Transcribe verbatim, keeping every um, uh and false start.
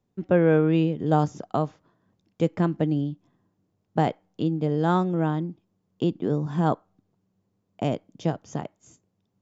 temporary loss of the company, but in the long run it will help at job sites